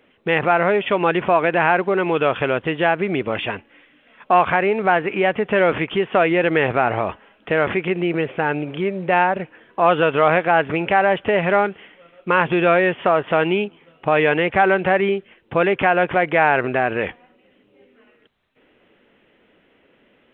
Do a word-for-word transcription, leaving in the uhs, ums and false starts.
محورهای شمالی فاقد هر گونه مداخلات جوی می باشند. آخرین وضعیت ترافیکی سایر محورها: ترافیک نیمه سنگین در آزادراه قزوین کرج تهران، محدوده‌های ساسانی، پایانه کلانتری، پل کلاک و گرم دره.